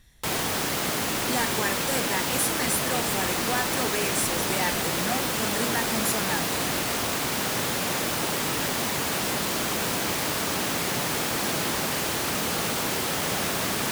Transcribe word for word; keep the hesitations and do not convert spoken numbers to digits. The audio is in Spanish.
La cuarteta es una estrofa de cuatro versos de arte menor con rima consonante.